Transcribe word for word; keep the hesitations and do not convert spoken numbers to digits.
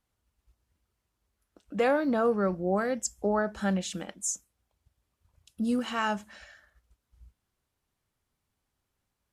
There are no rewards or punishments. You have